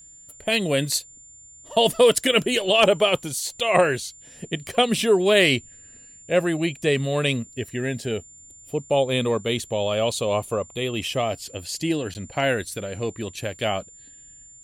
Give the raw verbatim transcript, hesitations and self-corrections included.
Penguins, although it's going to be a lot about the Stars. It comes your way every weekday morning if you're into football and or baseball. I also offer up daily shots of Steelers and Pirates that I hope you'll check out.